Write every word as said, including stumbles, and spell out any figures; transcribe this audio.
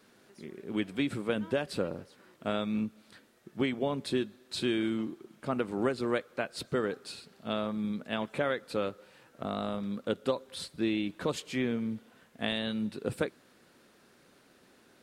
with V for Vendetta, um, we wanted to kind of resurrect that spirit. Um, our character um, adopts the costume and effect